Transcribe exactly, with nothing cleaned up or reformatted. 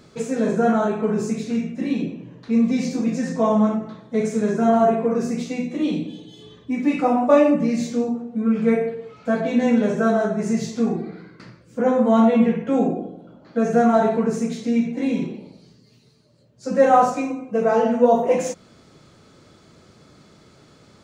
x less than or equal to sixty-three. In these two, which is common? X less than or equal to sixty-three. If we combine these two, you will get thirty-nine less than or this is two. From one into two less than or equal to sixty-three. So they are asking the value of x.